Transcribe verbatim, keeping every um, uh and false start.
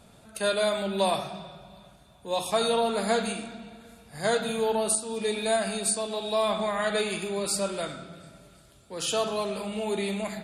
كلام الله، وخير الهدي هدي رسول الله صلى الله عليه وسلم، وشر الأمور محدثاتها